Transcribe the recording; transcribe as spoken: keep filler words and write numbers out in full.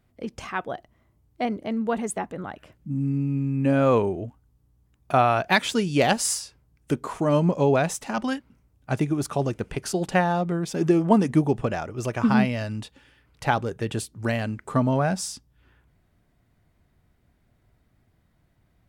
a tablet. And and what has that been like? No. Uh, actually, yes. The Chrome O S tablet. I think it was called like the Pixel Tab or so. The one that Google put out. It was like a mm-hmm. high-end tablet that just ran Chrome O S.